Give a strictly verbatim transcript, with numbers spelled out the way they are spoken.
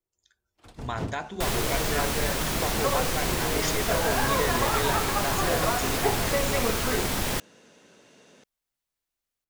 Mandatua bukatzea aldera Gipuzkoako batzar nagusietako nire legelari-idazlearen itzuliko naiz.